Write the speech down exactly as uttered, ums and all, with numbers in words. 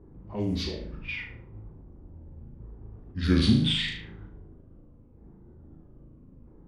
aos homens. Jesus